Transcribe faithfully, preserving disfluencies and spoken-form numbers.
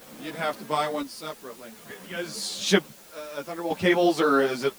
You'd have to buy one separately. You guys ship uh, Thunderbolt cables, or is it